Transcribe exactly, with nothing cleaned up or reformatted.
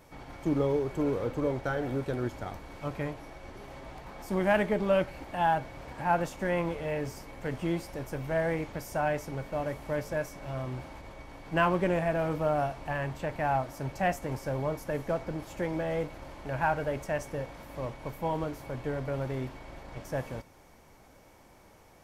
too low, too uh, too long time, you can restart. Okay. So we've had a good look at how the string is produced. It's a very precise and methodic process. Um, now we're going to head over and check out some testing. So once they've got the string made, you know, how do they test it for performance, for durability, et cetera.